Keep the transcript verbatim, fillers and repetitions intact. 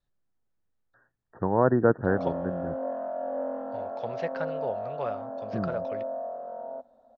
병아리가 잘 검, 먹는 약. 어, 검색하는 거 없는 거야. 검색하다 음. 걸리.